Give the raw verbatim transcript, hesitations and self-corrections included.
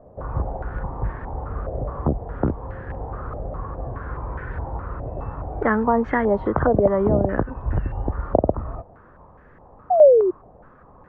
阳光下也是特别的诱人。